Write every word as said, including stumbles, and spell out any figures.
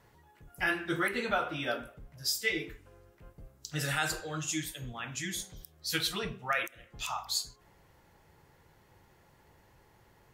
And the great thing about the, uh, the steak is it has orange juice and lime juice, so it's really bright and it pops.